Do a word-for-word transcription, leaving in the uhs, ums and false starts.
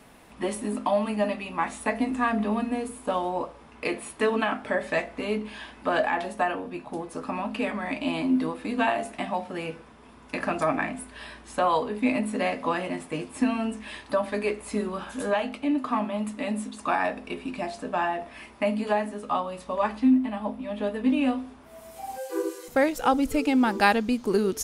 This is only going to be my second time doing this, so it's still not perfected, but I just thought it would be cool to come on camera and do it for you guys, and hopefully it comes out nice. So if you're into that, go ahead and stay tuned. Don't forget to like and comment and subscribe if you catch the vibe. Thank you guys as always for watching, and I hope you enjoy the video. First, I'll be taking my Gotta Be Glued